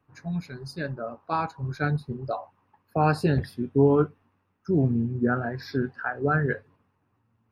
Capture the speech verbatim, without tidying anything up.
冲绳县的八重山群岛发现许多住民原来是台湾人。